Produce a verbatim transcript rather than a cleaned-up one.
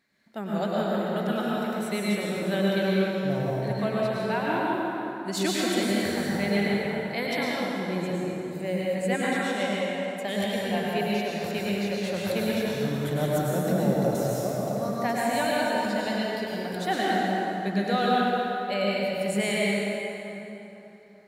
פעם ועוד פעם, לא תמך תתעשים שעוזרת כאילו לכל מה שבא, זה שוק שצריך לחלחל, אין שם אופטימיזם, וזה משהו שצריך כאילו להבין שהולכים לשם. מבחינת צוותים או תעשיות? תעשיות זה חשבת, כאילו, חשבת, בגדול, וזה